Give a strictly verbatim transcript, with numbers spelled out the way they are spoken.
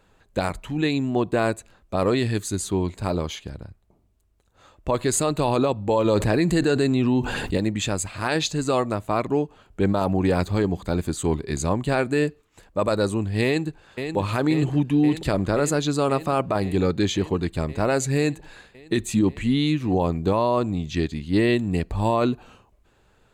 در طول این مدت برای حفظ صلح تلاش کردند. پاکستان تا حالا بالاترین تعداد نیرو یعنی بیش از هشت هزار نفر رو به مأموریت‌های مختلف صلح اعزام کرده و بعد از اون هند با همین حدود کمتر از هشت هزار نفر، بنگلادش یه خورده کمتر از هند، اتیوپی، رواندا، نیجریه، نپال